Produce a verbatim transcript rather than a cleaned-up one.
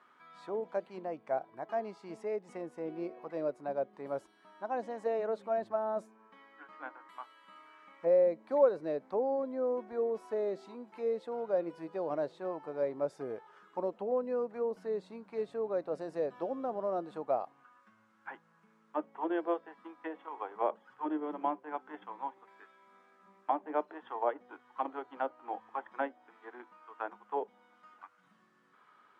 消化器内科中西誠二先生にお電話つながっています。中西先生、よろしくお願いします。よろしくお願いします。えー、今日はですね、糖尿病性神経障害についてお話を伺います。この糖尿病性神経障害とは先生、どんなものなんでしょうか。はい、まず糖尿病性神経障害は糖尿病の慢性合併症の一つです。慢性合併症はいつ他の病気になってもおかしくないと言える状態のことを言います。